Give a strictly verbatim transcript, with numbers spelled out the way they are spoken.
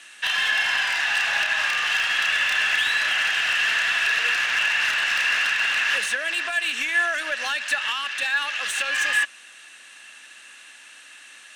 Is there anybody here who would like to opt out of social